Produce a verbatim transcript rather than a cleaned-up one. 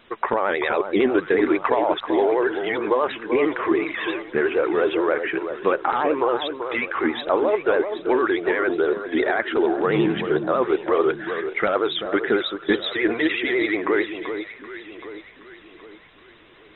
crying out in the daily cross, Lord, you must increase. There's that resurrection. But I must decrease. I love that wording there and the, the actual arrangement of it, Brother Travis, because it's the initiating grace.